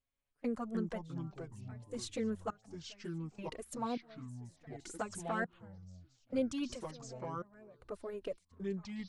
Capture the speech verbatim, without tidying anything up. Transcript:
Crinkled limpet this strewn with love, made a small just like Spark, and indeed to fix Spark before he gets and indeed